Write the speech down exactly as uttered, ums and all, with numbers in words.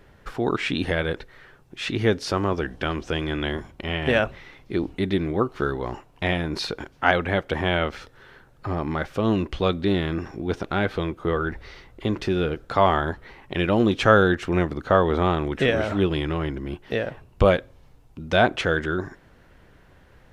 before she had it, she had some other dumb thing in there, and yeah. it it didn't work very well. And so I would have to have uh, my phone plugged in with an iPhone cord into the car, and it only charged whenever the car was on, which yeah. was really annoying to me. Yeah. But that charger